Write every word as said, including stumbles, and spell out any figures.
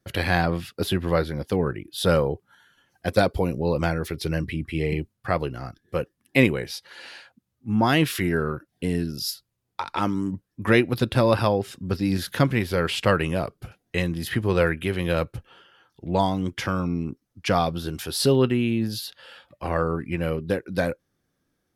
have to have a supervising authority. So at that point, will it matter if it's an M P P A? Probably not. But anyways, my fear is I'm great with the telehealth, but these companies that are starting up and these people that are giving up long-term jobs in facilities are, you know, that, that